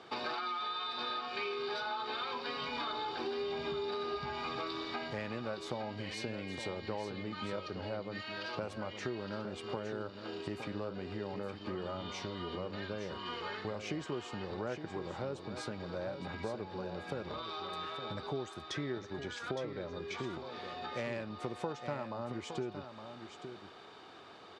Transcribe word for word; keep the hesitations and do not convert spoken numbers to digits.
And in that song he sings, uh, darling, meet me up in heaven. That's my true and earnest prayer. If you love me here on earth, dear, I'm sure you'll love me there. Well, she's listening to a record with her husband singing that and her brother playing the fiddle. And of course the tears would just flow down her cheek. And for the first time I understood that